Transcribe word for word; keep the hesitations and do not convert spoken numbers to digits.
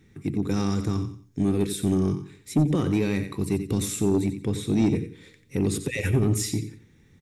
educata, una persona simpatica, ecco, se posso, se posso dire, e lo spero, anzi.